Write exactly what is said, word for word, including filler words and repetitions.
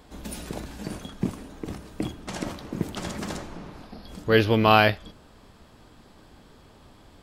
Where's Wamai?